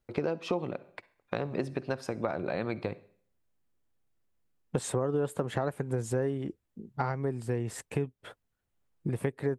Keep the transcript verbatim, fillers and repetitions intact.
كده بشغلك، فاهم؟ اثبت نفسك بقى الايام الجايه. بس برضه يا اسطى مش عارف ان ازاي اعمل زي سكيب لفكرة